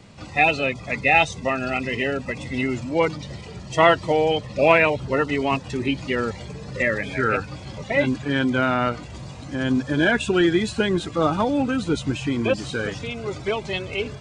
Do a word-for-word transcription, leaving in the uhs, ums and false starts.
Has a, a gas burner under here, but you can use wood, charcoal, oil, whatever you want to heat your air in. Sure. There. Okay. And and, uh, and and actually, these things. Uh, how old is this machine? Did you say? This machine was built in eight.